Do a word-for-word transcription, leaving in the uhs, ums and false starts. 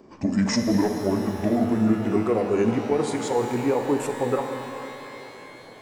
तो एक सौ पंद्रह पॉइंट दो रुपये यूनिट निकल कर आता है, यानी कि पर सिक्स आवर के लिए आपको एक सौ पंद्रह